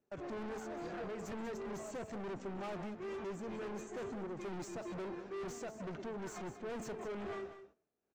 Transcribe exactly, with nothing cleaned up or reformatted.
تونس ما يلزمناش نستثمروا في الماضي، لازمنا نستثمروا في المستقبل، مستقبل تونس والتوانسه الكل.